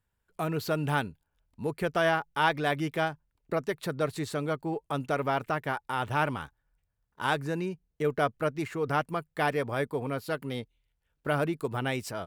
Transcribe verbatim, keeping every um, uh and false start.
अनुसन्धान मुख्यतया आगलागीका प्रत्यक्षदर्शीसँगको अन्तर्वार्ताका आधारमा आगजनी एउटा प्रतिशोधात्मक कार्य भएको हुन सक्ने प्रहरीको भनाइ छ।